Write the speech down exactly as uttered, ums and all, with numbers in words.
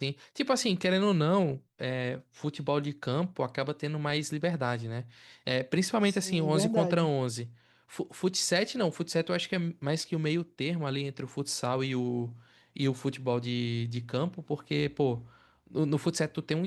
Sim. Tipo assim, querendo ou não, é, futebol de campo acaba tendo mais liberdade, né? É, principalmente assim, Sim, onze contra verdade. onze. Fu Fut7 não, Fut7 eu acho que é mais que o meio termo ali entre o futsal e o, e o futebol de, de campo, porque, pô, no, no Fut7 tu tem um